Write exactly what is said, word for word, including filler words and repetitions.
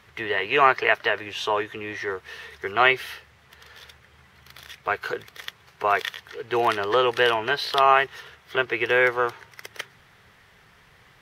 do that. You don't actually have to have your saw. You can use your your knife by cut by doing a little bit on this side, flipping it over,